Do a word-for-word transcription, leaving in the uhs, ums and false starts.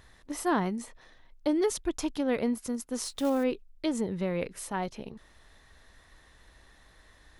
Besides, in this particular instance, the story isn't very exciting.